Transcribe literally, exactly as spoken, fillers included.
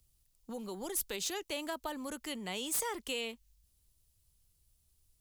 உங்க ஊர் ஸ்பெஷல் தேங்காய் பால் முறுக்கு நைஸா இருக்கே.